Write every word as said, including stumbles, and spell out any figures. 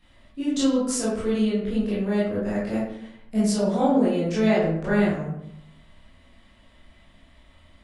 You do look so pretty in pink and red, Rebecca, and so homely in drab and brown.